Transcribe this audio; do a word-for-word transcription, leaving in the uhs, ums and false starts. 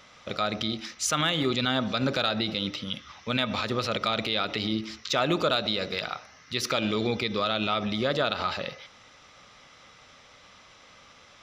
सरकार की समय योजनाएं बंद करा दी गई थीं, उन्हें भाजपा सरकार के आते ही चालू करा दिया गया, जिसका लोगों के द्वारा लाभ लिया जा रहा है।